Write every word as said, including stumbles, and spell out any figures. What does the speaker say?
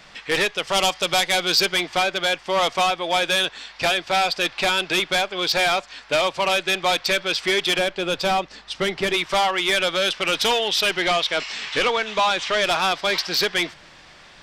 It hit the front off the back over Zipping Faith about four or five away then. Came fast at Khan. Deep out there was Houth. They were followed then by Tempest Future out to the tail. Spring Kitty, Fiery Universe, but it's all Super Oscar. It'll win by three and a half lengths to Zipping